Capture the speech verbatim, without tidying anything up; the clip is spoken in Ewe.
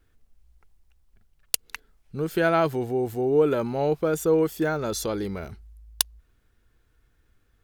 Nufiala vovovowo le Mawu ƒe sewo fiam le sɔlime.